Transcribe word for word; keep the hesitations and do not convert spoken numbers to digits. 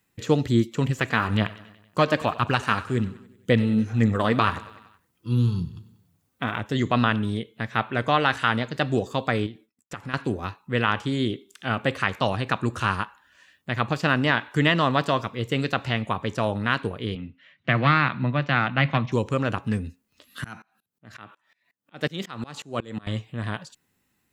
ช่วงพีคช่วงเทศกาลเนี่ยก็จะขออัพราคาขึ้นเป็นหนึ่งร้อยบาทอืมอ่าอาจจะอยู่ประมาณนี้นะครับแล้วก็ราคาเนี้ยก็จะบวกเข้าไปจากหน้าตั๋วเวลาที่เอ่อไปขายต่อให้กับลูกค้านะครับเพราะฉะนั้นเนี่ยคือแน่นอนว่าจองกับเอเจนต์ก็จะแพงกว่าไปจองหน้าตั๋วเองแต่ว่ามันก็จะได้ความชัวร์เพิ่มระดับหนึ่งครับนะครับแต่ทีนี้ถามว่าชัวร์เลยไหมนะฮะ